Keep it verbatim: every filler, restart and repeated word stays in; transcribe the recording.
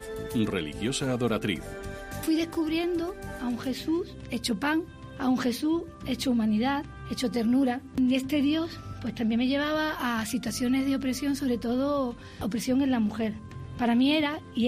Religiosa adoratriz. Fui descubriendo a un Jesús hecho pan, a un Jesús hecho humanidad, hecho ternura. Y este Dios pues también me llevaba a situaciones de opresión, sobre todo opresión en la mujer. Para mí era y